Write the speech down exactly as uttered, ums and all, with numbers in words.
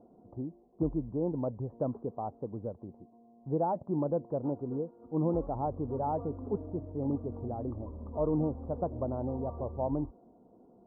थी क्योंकि गेंद मध्य स्टंप के पास से गुजरती थी। विराट की मदद करने के लिए उन्होंने कहा कि विराट एक उच्च श्रेणी के खिलाड़ी हैं और उन्हें शतक बनाने या परफॉर्मेंस